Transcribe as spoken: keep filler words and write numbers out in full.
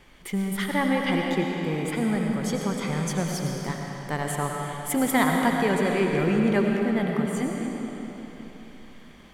든 사람을 가리킬 때 사용하는 것이 더 자연스럽습니다. 따라서 스무 살 안팎의 여자를 여인이라고 표현하는 것은